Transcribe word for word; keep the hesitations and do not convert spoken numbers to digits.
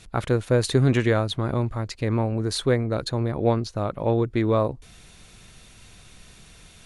After the first two hundred yards, my own party came on with a swing that told me at once that all would be well.